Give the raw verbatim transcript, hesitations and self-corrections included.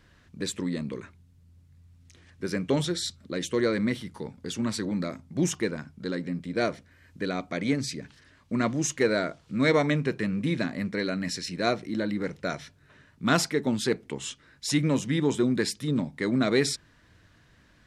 destruyéndola. Desde entonces, la historia de México es una segunda búsqueda de la identidad, de la apariencia, una búsqueda nuevamente tendida entre la necesidad y la libertad, más que conceptos, signos vivos de un destino que una vez